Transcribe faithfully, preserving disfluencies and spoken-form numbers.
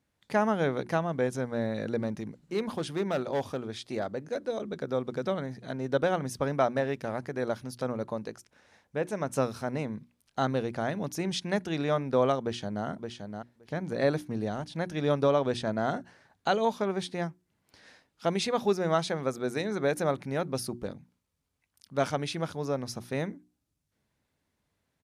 כמה, כמה בעצם אלמנטים. אם חושבים על אוכל ושתייה, בגדול, בגדול, בגדול, אני, אני אדבר על מספרים באמריקה, רק כדי להכניס אותנו לקונטקסט. בעצם הצרכנים האמריקאים מוציאים שני טריליון דולר בשנה, בשנה, כן, זה אלף מיליארד, שני טריליון דולר בשנה, על אוכל ושתייה. חמישים אחוז ממה שהם מבזבזים זה בעצם על קניות בסופר. וה-חמישים אחוז הנוספים,